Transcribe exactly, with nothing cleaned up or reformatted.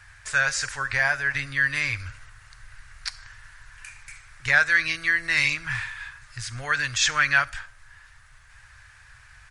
with us if we're gathered in your name. Gathering in your name is more than showing up